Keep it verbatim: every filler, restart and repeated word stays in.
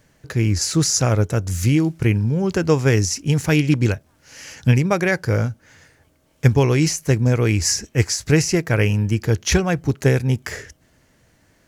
că Iisus s-a arătat viu prin multe dovezi infailibile. În limba greacă, empolois tegmerois, expresie care indică cel mai puternic